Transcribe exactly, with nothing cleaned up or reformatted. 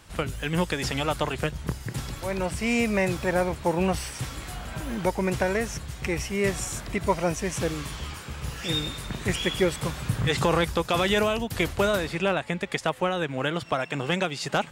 Fue el mismo que diseñó la Torre Eiffel. Bueno, sí, me he enterado por unos documentales que sí es tipo francés el, el, este kiosco. Es correcto. Caballero, ¿algo que pueda decirle a la gente que está fuera de Morelos para que nos venga a visitar?